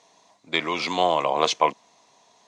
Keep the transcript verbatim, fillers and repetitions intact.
des logements, alors là je parle